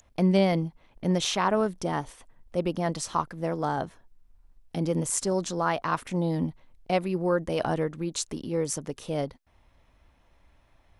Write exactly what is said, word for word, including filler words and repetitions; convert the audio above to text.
And then, in the shadow of death, they began to talk of their love. And in the still July afternoon, every word they uttered reached the ears of the kid.